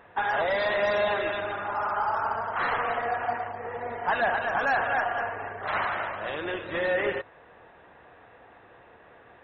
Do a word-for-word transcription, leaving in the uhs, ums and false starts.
هلا هلا عين الجيش